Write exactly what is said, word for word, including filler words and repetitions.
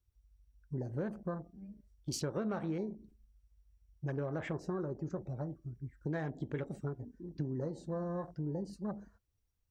ou la veuve, quoi, oui. qui se remariait. Mais alors la chanson, elle est toujours pareille. Quoi. Je connais un petit peu le refrain. Tous les soirs, tous les soirs.